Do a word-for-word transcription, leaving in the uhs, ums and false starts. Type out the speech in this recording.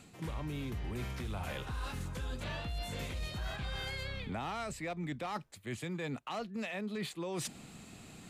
Ami Rick Delisle. Na, Sie haben gedacht, wir sind den Alten endlich los.